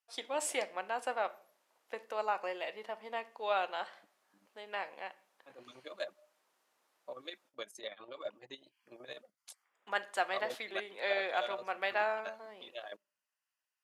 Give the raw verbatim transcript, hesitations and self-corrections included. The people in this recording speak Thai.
คิดว่าเสียงมันน่าจะแบบเป็นตัวหลักเลยแหละที่ทำให้น่ากลัวนะในหนังอะแต่มันก็แบบพอมันไม่เปิดเสียงมันก็แบบไม่ได้มันไม่ได้มันจะไม่ได้ feeling เอออารมณ์มันไม่ได้